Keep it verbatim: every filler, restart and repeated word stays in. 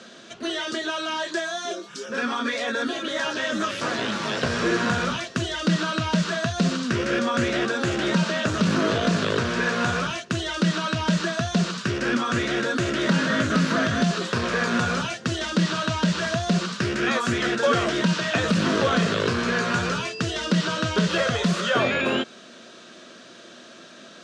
Me and me not like them. Them are me enemy, me and them no friend. Them not like me and me not like them. Them are me enemy, me and them no friend. Them not like me and me not like them. Them are me enemy, me and them no friend. Them not like me and me not like them. Them are me enemy, me and them no friend. Them not like me and me not like them.